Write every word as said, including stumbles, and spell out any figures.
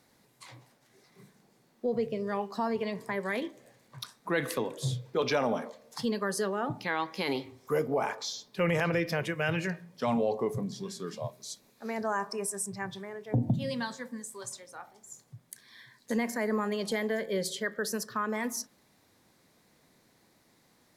We'll begin roll call, beginning by Wright. Greg Phillips. Bill Genoway. Tina Garzillo. Carol Kenny. Greg Wax. Tony Hamady, Township Manager. John Walco from the Solicitor's Office. Amanda Lafty, Assistant Township Manager. Kaylee Melcher from the Solicitor's Office. The next item on the agenda is Chairperson's comments.